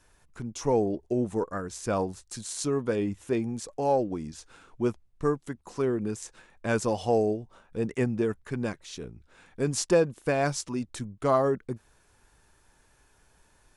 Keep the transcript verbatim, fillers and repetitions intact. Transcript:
control over ourselves to survey things always with perfect clearness as a whole and in their connection, and steadfastly to guard against